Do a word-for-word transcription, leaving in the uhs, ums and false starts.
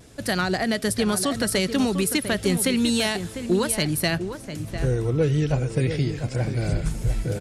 على أن تسليم السلطة سيتم بصفة سلمية وسلسة. والله هي لحظة تاريخية.